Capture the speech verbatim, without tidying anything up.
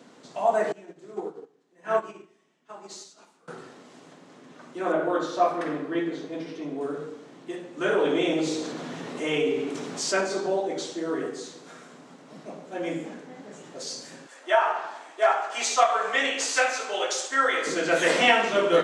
all that he endured, and how he, how he suffered. You know, that word suffered in Greek is an interesting word. It literally means a sensible experience. I mean, yeah, yeah, he suffered many sensible experiences at the hands of the